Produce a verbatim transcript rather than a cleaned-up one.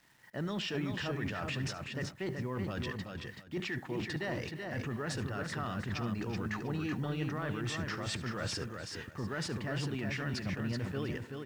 And they'll show and you they'll coverage show you options, coverage options that fit your budget. Your budget. Get your quote Get your today, today at Progressive dot com to join the over twenty-eight million drivers who trust Progressive. Progressive, Progressive Casualty Insurance Company and Affiliate.